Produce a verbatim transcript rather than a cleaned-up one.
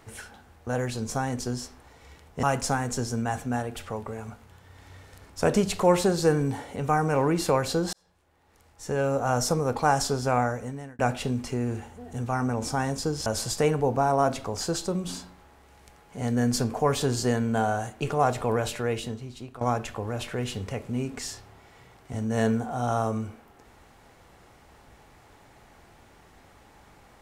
Letters and Sciences, in the Applied Sciences and Mathematics program. So I teach courses in environmental resources. So uh, some of the classes are an introduction to environmental sciences, uh, sustainable biological systems, and then some courses in uh, ecological restoration, teach ecological restoration techniques, and then um,